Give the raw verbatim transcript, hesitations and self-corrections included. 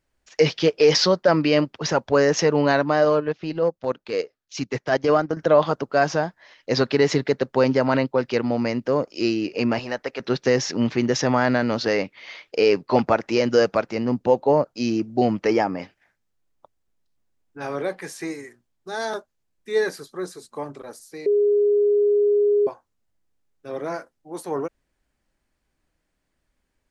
Es que eso también, o sea, puede ser un arma de doble filo porque si te estás llevando el trabajo a tu casa, eso quiere decir que te pueden llamar en cualquier momento y e imagínate que tú estés un fin de semana, no sé, eh, compartiendo, departiendo un poco y boom, te llamen. La verdad que sí. Ah, tiene sus pros y sus contras, sí. La verdad, gusto volver.